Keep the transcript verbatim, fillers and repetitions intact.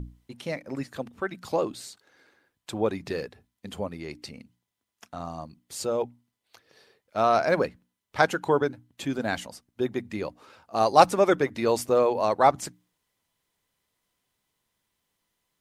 He can't at least come pretty close to what he did in twenty eighteen. Um, so uh, anyway, Patrick Corbin to the Nationals. Big, big deal. Uh, lots of other big deals, though. Uh, Robinson